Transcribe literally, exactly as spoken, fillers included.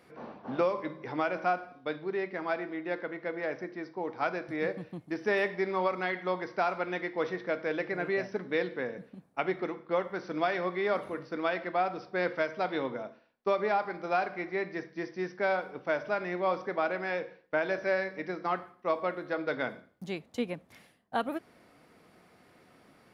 लोग हमारे साथ मजबूरी है कि हमारी मीडिया कभी कभी ऐसी चीज को उठा देती है जिससे एक दिन में ओवरनाइट लोग स्टार बनने की कोशिश करते हैं, लेकिन अभी ये सिर्फ बेल पे है। अभी कोर्ट में सुनवाई होगी और सुनवाई के बाद उस पर फैसला भी होगा। तो अभी आप इंतजार कीजिए, जिस जिस चीज का फैसला नहीं हुआ उसके बारे में पहले से it is not proper to jump the gun. जी ठीक है।